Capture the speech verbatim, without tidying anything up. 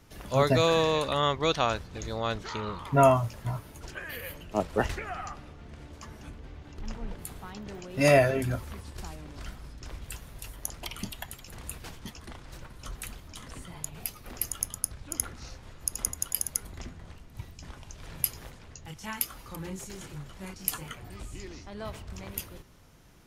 Or okay. go uh, Roadhog if you want to. No, no. Oh, bro. Yeah, there you go. Attack commences in thirty seconds. I love many good.